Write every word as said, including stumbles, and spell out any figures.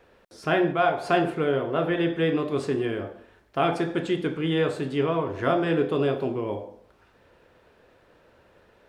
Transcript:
Sainte Barbe, Sainte Fleur, lavez les plaies de notre Seigneur. Tant que cette petite prière se dira, jamais le tonnerre tombera.